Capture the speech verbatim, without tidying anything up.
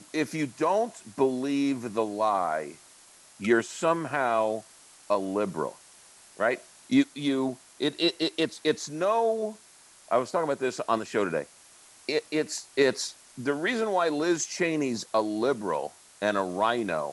if you don't believe the lie, you're somehow a liberal, right? You, you, it, it, it it's, it's no, I was talking about this on the show today. It, it's, it's the reason why Liz Cheney's a liberal and a rhino